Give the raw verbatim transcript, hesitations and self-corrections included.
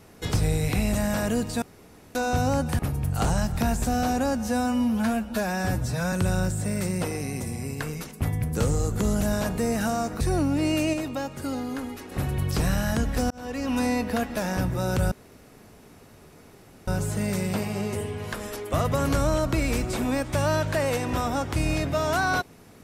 आकाशर जन्मटा झलसे तो गोरा देह छुईबाकू चाल करी मेघटा बरसे पवन भी छुए तटे महकिबा